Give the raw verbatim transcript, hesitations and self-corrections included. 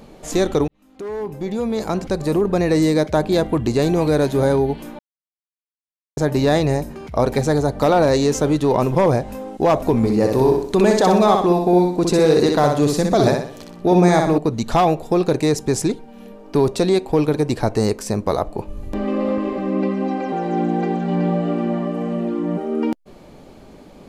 Share करूँ। तो video में अंत तक ज़रूर बने रहिएगा ताकि आपको डिज़ाइन वगैरह जो है वो कैसा डिज़ाइन है और कैसा कैसा कलर है, ये सभी जो अनुभव है वो आपको मिल जाए। तो तो मैं चाहूँगा आप लोगों को कुछ एक आध जो सैंपल है वो मैं आप लोगों को दिखाऊँ खोल करके स्पेशली। तो चलिए खोल करके दिखाते हैं एक सैंपल आपको।